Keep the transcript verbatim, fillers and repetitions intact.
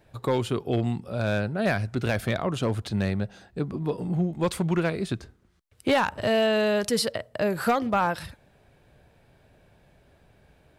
gekozen om uh, nou ja, het bedrijf van je ouders over te nemen. Uh, hoe, wat voor boerderij is het? Ja, uh, het is uh, gangbaar